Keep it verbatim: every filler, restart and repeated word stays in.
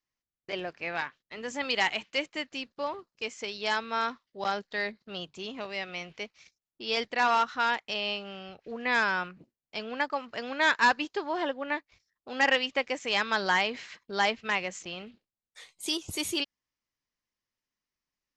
de lo que va. Entonces, mira, este, este tipo que se llama Walter Mitty, obviamente, y él trabaja en una, en una, com- en una, ¿has visto vos alguna, una revista que se llama Life, Life Magazine? Sí, sí, sí.